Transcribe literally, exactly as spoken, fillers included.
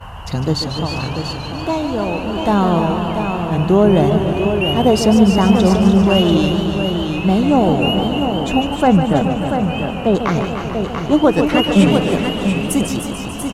成的时候啊，应该有遇到很多人，他的生命当中因为没有充分的被爱，又或者他觉得自己